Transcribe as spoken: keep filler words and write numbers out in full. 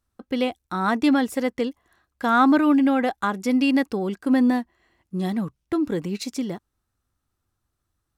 പ്പിലെ ആദ്യ മത്സരത്തിൽ കാമറൂണിനോട് അർജന്റീന തോൽക്കുമെന്ന് ഞാൻ ഒട്ടും പ്രതീക്ഷിച്ചില്ല.